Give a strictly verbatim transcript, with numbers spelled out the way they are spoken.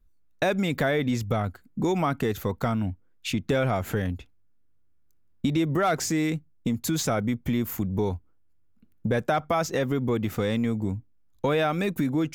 Help me carry dis bag go market for Kano, she tell her friend. E dey brag say him too sabi play football, better pass everybody for Enugu. Oya make we go